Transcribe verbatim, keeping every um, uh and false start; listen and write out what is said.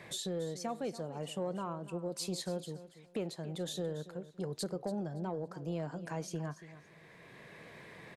是消费者来说，那如果汽车主变成就是有这个功能，那我肯定也很开心啊。